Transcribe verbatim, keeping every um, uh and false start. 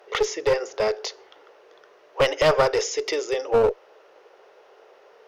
precedence that whenever the citizen or